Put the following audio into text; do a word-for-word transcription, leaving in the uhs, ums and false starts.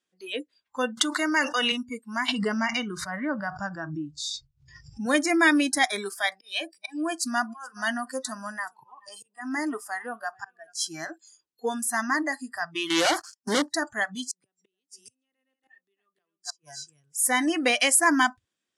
kod tuke mag Olimpik ma higa mar aluf ariyo gi apar gi abich. Ng'weje ma mita eluf adek e ng'wech mabor manoketo Monaco e higa mar aluf ariyo gi apar gi achiel kuom saa mar dakika abiriyo nukta prabich gi abich. Sani be e saa ma